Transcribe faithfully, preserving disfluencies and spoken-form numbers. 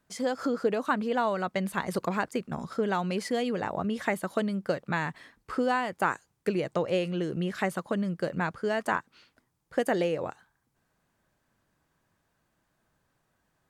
เชื่อคือคือด้วยความที่เราเราเป็นสายสุขภาพจิตเนาะคือเราไม่เชื่ออยู่แล้วว่ามีใครสักคนนึงเกิดมาเพื่อจะเกลียดตัวเองหรือมีใครสักคนนึงเกิดมาเพื่อจะเพื่อจะเลวอะ